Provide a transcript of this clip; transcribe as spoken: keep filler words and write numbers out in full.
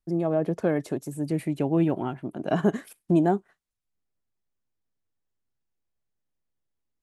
你要不要就退而求其次，就去游个泳啊什么的？你呢？